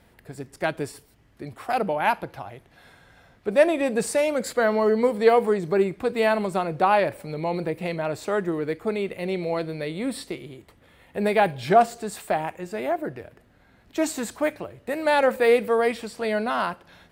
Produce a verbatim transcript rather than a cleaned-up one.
because it's got this incredible appetite. But then he did the same experiment where he removed the ovaries, but he put the animals on a diet from the moment they came out of surgery where they couldn't eat any more than they used to eat. And they got just as fat as they ever did, just as quickly. Didn't matter if they ate voraciously or not.